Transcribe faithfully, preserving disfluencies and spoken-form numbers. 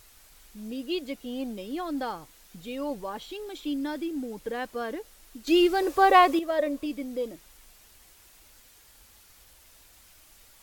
मिगी जकीन नेईं औंदा जे ओह् वाशिंग मशीना दी मोटरै पर जीवन भरै दी वारंटी दिंदे न।